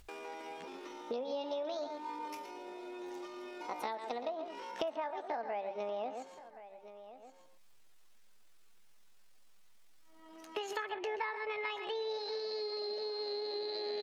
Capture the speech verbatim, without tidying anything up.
New Year, New Me. That's how it's gonna be. Here's how we celebrated New Year's. This is fucking two thousand nineteen!